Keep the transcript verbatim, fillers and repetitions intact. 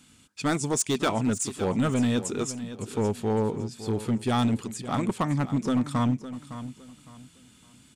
Ich meine, sowas geht ja auch nicht sofort, ne? Wenn er jetzt erst vor, vor so fünf Jahren im Prinzip angefangen hat mit seinem Kram.